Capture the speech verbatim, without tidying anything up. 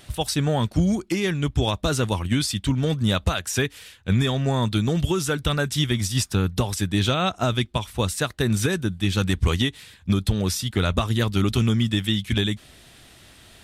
forcément un coût et elle ne pourra pas avoir lieu si tout le monde n'y a pas accès. Néanmoins, de nombreuses alternatives existent d'ores et déjà, avec parfois certaines aides déjà déployées. Notons aussi que la barrière de l'autonomie des véhicules électriques